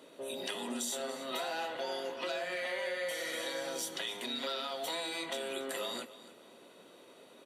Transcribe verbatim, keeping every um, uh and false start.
You know the sunlight won't last, making my way to the gun.